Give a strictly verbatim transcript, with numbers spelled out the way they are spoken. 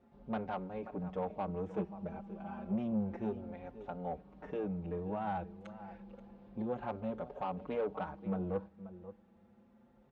มันทำให้คุณโจ๊กความรู้สึกแบบนิ่งขึ้นไหมครับสงบขึ้นหรือว่าหรือว่าทำให้แบบความเกลี้ยกล่อมมันลดมันลด